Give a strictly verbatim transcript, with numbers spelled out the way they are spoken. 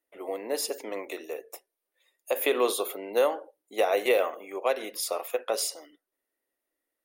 Lwennas At Mengellat: Afiluzuf-nni yeɛya yuɣal yettserfiq-asen.